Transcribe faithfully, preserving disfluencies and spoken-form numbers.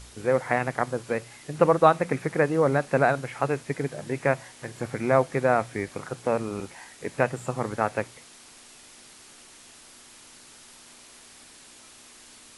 ازاي والحياه هناك عامله ازاي. انت برضو عندك الفكره دي ولا انت لا مش حاطط فكره امريكا نسافر لها وكده في في الخطه ال- بتاعه السفر بتاعتك؟